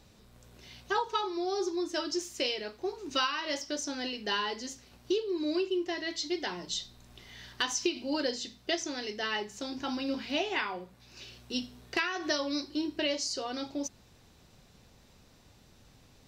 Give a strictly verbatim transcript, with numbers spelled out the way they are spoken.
É o famoso museu de cera, com várias personalidades e muita interatividade. As figuras de personalidades são um tamanho real e cada um impressiona com